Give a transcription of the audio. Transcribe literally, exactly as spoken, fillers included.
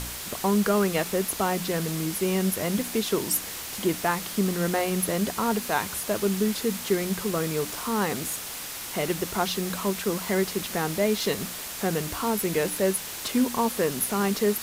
of ongoing efforts by German museums and officials to give back human remains and artefacts that were looted during colonial times. Head of the Prussian Cultural Heritage Foundation, Hermann Pasinger, says too often scientists